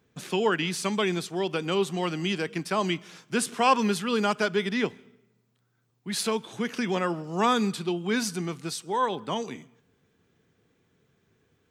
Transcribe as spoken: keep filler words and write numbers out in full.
authority, somebody in this world that knows more than me that can tell me this problem is really not that big a deal. We so quickly want to run to the wisdom of this world, don't we?